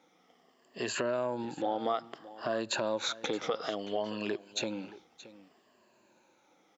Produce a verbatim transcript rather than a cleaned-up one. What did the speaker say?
Israel Muhammad, Hay Charles Clifford and Wong Lip Ching.